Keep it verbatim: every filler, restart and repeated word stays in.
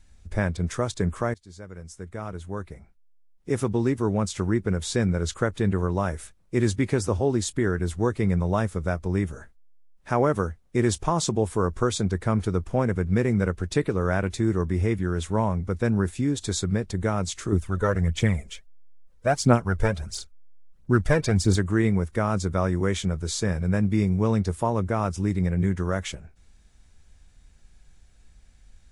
Repent and trust in Christ is evidence that God is working. If a believer wants to repent of sin that has crept into her life, it is because the Holy Spirit is working in the life of that believer. However, it is possible for a person to come to the point of admitting that a particular attitude or behavior is wrong but then refuse to submit to God's truth regarding a change. That's not repentance. Repentance is agreeing with God's evaluation of the sin and then being willing to follow God's leading in a new direction.